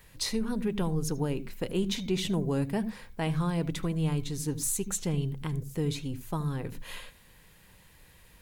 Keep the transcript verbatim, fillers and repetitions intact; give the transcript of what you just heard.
two hundred dollars a week for each additional worker they hire between the ages of sixteen and thirty-five.